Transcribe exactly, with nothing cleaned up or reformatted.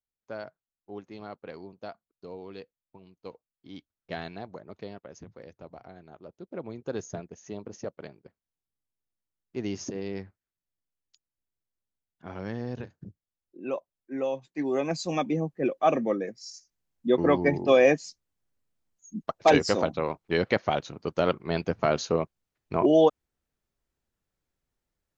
esta última pregunta, doble punto y gana. Bueno, que me parece que esta va a ganarla tú, pero muy interesante, siempre se aprende. Y dice, a ver. Lo, los tiburones son más viejos que los árboles. Yo uh, creo que esto es falso. Yo creo que es falso, yo creo que es falso, totalmente falso. No. Uh,